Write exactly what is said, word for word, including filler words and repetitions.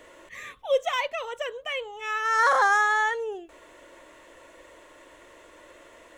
ผู้ชายขอฉันแต่งงาน